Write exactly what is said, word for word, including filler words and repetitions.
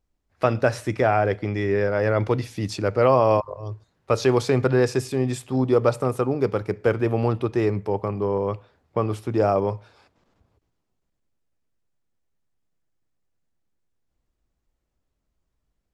fantasticare, quindi era, era un po' difficile, però facevo sempre delle sessioni di studio abbastanza lunghe perché perdevo molto tempo quando, quando studiavo.